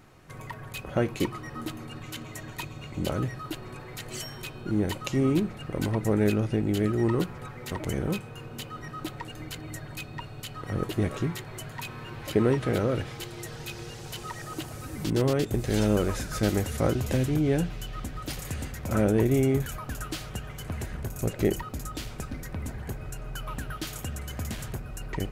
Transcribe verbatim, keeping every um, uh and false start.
High kick. Vale. Y aquí vamos a ponerlos de nivel uno. No puedo. A ver, y aquí. Es que no hay entrenadores. No hay entrenadores. O sea, me faltaría adherir. Porque...